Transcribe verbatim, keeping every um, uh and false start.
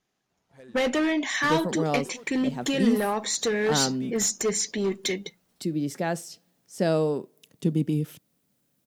Whether and how to ethically kill beef, lobsters um, is disputed. To be discussed. So, to be beef.